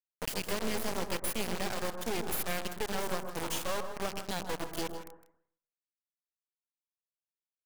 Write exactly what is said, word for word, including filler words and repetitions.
ikigo neza bagatsinda abatuye bisanzwe nabo bakarushaho kuba intangarugero.